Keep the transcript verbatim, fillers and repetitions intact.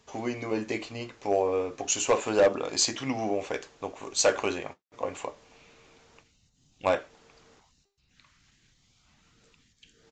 trouver une nouvelle technique pour, euh, pour que ce soit faisable. Et c'est tout nouveau en fait. Donc ça a creusé, hein, encore une fois. Ouais.